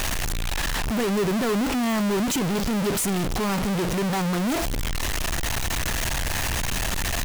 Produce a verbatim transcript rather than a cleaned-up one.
Vậy người đứng đầu nước Nga muốn truyền đi thông điệp gì qua thông điệp liên bang mới nhất?